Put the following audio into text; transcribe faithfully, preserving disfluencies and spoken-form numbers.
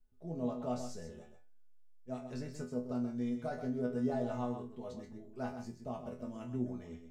kunnolla kasseille. Ja, ja sit sä tota, niin, kaiken yötä jäillä hauduttuas niin lähtisit taapertamaan duunia.